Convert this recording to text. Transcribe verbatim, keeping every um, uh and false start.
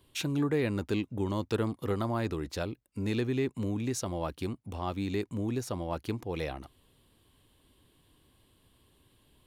കോശങ്ങളുടെ എണ്ണത്തിൽ ഗുണോത്തരം ഋണമായതൊഴിച്ചാൽ നിലവിലെ മൂല്യസമവാക്യം ഭാവിയിലെ മൂല്യസമവാക്യം പോലെയാണ്.